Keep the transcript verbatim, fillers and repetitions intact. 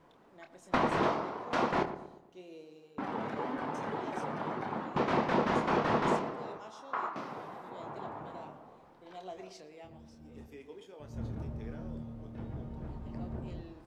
una presentación que el cinco de mayo de dos mil veinte, la primera, primer ladrillo, digamos. ¿Y el fideicomiso de Avanzar ya está integrado?